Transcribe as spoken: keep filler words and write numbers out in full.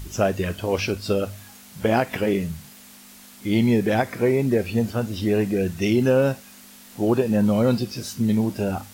seit der Torschütze Berggren. Emil Berggren, der vierundzwanzigjährige Däne, wurde in der neunundsiebzigsten Minute